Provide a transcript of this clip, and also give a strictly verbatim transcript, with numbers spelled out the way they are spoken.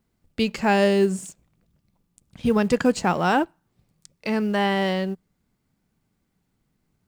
because he went to Coachella and then